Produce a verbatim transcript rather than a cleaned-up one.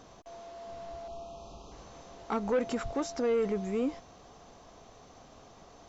А горький вкус твоей любви?